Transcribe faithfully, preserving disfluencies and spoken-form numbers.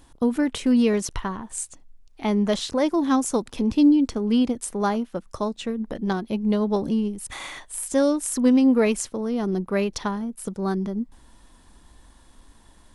Over two years passed, and the Schlegel household continued to lead its life of cultured but not ignoble ease, still swimming gracefully on the grey tides of London.